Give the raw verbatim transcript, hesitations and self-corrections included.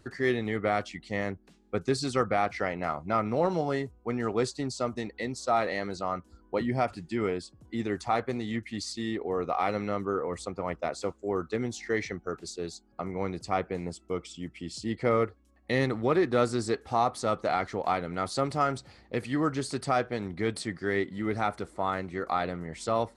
create a new batch, you can, but this is our batch right now. Now, normally when you're listing something inside Amazon, what you have to do is either type in the U P C or the item number or something like that. So for demonstration purposes, I'm going to type in this book's U P C code. And what it does is it pops up the actual item. Now, sometimes if you were just to type in good to great, you would have to find your item yourself.